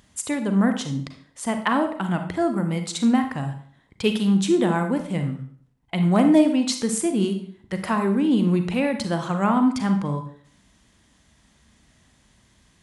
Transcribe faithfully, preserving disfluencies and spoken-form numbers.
Esther the merchant set out on a pilgrimage to Mecca, taking Judar with him. And when they reached the city, the Cairene repaired to the Haram temple